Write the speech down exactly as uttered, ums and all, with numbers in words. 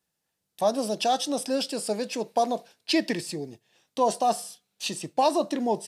Това не означава, че на следващия съвет ще отпаднат четири силни. Тоест аз ще си пазя трима от